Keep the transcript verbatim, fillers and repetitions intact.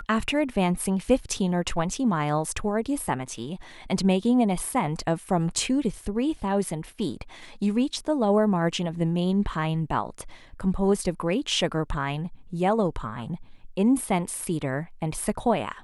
After advancing fifteen or twenty miles toward Yosemite and making an ascent of from two to three thousand feet, you reach the lower margin of the main pine belt, composed of great sugar pine, yellow pine, incense cedar, and sequoia.